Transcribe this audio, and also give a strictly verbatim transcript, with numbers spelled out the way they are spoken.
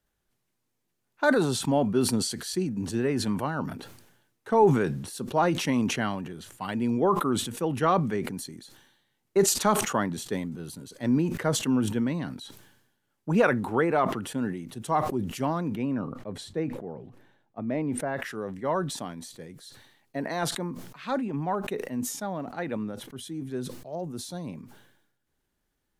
How does a small business succeed in today's environment? COVID, supply chain challenges, finding workers to fill job vacancies. It's tough trying to stay in business and meet customers' demands. We had a great opportunity to talk with John Gaynor of Steak World, a manufacturer of yard sign steaks, and ask him, how do you market and sell an item that's perceived as all the same?